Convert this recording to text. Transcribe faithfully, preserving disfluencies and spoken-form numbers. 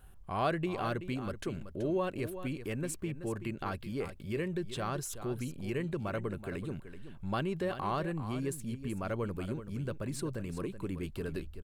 RdRp மற்றும் ORFb NSP போர்டின் ஆகிய இரண்டு சார்ஸ் கோவி இரண்டு மரபணுக்களையும் மனித ஆர்என்ஏஎஸ்ஈபி மரபணுவையும் இந்த பரிசோதனை முறை குறிவைக்கிறது.